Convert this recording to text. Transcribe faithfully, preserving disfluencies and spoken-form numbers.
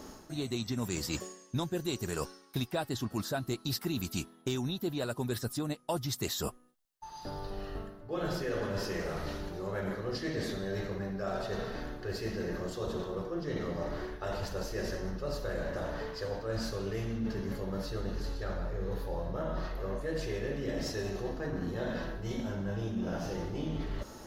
dei genovesi. Non perdetevelo, cliccate sul pulsante iscriviti e unitevi alla conversazione oggi stesso. Buonasera, buonasera. Come mi conoscete, sono Enrico Mendace, presidente del consorzio Coro con Genova. Anche stasera siamo in trasferta, siamo presso l'ente di formazione che si chiama Euroforma e ho il piacere di essere in compagnia di Annalina Senni,